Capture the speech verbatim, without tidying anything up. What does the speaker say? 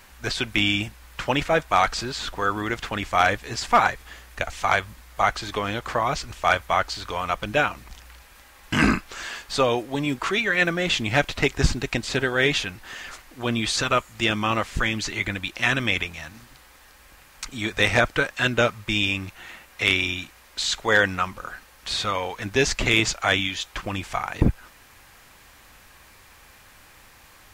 this would be twenty-five boxes. Square root of twenty-five is five. Got five boxes going across and five boxes going up and down. So when you create your animation, you have to take this into consideration when you set up the amount of frames that you're going to be animating in. You, they have to end up being a square number. So in this case, I used twenty-five.